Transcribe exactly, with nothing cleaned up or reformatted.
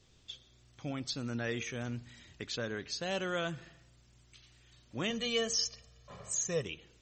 points in the nation, et cetera, et cetera. Windiest city.